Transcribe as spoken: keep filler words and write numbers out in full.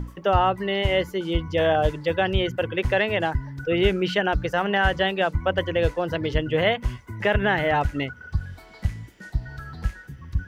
तो आपने ऐसे ये जगह नहीं है, इस पर क्लिक करेंगे ना तो ये मिशन आपके सामने आ जाएंगे, आपको पता चलेगा कौन सा मिशन जो है करना है आपने।